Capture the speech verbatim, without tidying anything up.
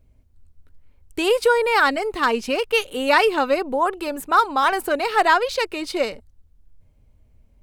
તે જોઈને આનંદ થાય છે કે એ આઈ હવે બોર્ડ ગેમ્સમાં માણસોને હરાવી શકે છે.